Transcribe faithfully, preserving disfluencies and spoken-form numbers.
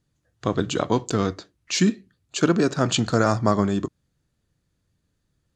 پاول جواب داد: چی؟ چرا باید همچین کار احمقانه‌ای بکنم؟